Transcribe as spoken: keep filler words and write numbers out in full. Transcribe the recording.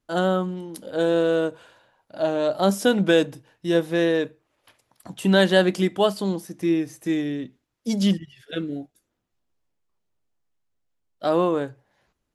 un, euh, euh, un sunbed. Il y avait, tu nageais avec les poissons. C'était, c'était idyllique, vraiment. Ah ouais, ouais.